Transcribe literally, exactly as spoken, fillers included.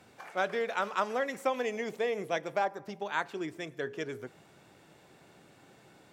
But dude, I'm, I'm learning so many new things, like the fact that people actually think their kid is the